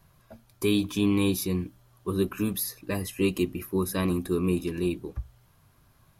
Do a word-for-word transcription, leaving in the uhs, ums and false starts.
Day Dream Nation was the group's last record before signing to a major label.